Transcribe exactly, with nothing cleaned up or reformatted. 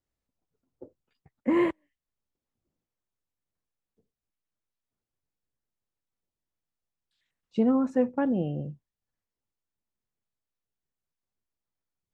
Do you know what's so funny?